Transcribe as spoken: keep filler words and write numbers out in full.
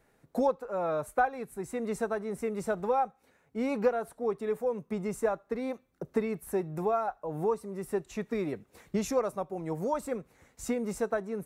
Код э, столицы семьдесят один семьдесят два и городской телефон пятьдесят три тридцать два восемьдесят четыре. Еще раз напомню, восемь семьдесят один